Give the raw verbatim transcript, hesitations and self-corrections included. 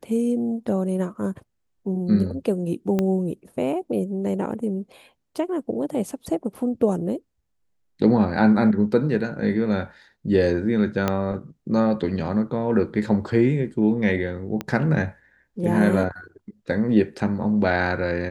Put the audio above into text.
thêm đồ này nọ. Ừ, Ừ. những kiểu nghỉ bù nghỉ phép này, này nọ thì chắc là cũng có thể sắp xếp được full tuần đấy. Đúng rồi, anh anh cũng tính vậy đó. Thì cứ là về tức là cho nó tụi nhỏ nó có được cái không khí của ngày Quốc Khánh nè, thứ hai Dạ. là sẵn dịp thăm ông bà rồi